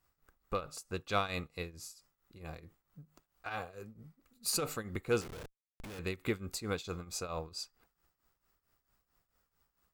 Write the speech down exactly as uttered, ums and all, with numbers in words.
but the giant is, you know, uh, suffering because of it. You know, they've given too much of themselves.